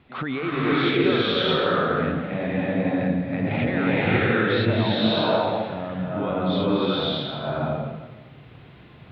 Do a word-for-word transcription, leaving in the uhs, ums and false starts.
created a stir and, and, and Herod herself um, was, was